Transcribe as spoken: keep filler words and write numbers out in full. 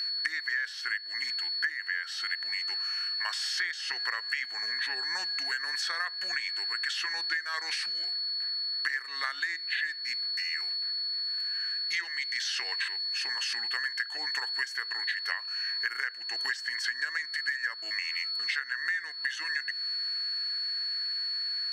deve essere punito, deve essere punito, ma se sopravvivono un giorno o due non sarà punito perché sono denaro suo, per la legge di Dio. Io mi dissocio, sono assolutamente contro a queste atrocità e reputo questi insegnamenti degli abomini. Non c'è nemmeno bisogno di...